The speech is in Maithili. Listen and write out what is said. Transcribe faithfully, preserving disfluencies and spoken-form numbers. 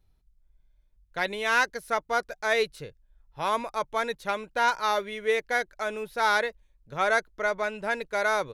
कनियाँक शपथ अछि, हम अपन क्षमता आ विवेकक अनुसार घरक प्रबन्धन करब।